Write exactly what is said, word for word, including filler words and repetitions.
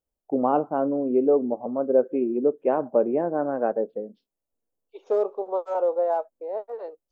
कुमार सानू, ये लोग, मोहम्मद रफी, ये लोग क्या बढ़िया गाना गाते थे। किशोर कुमार हो गए आपके हैं।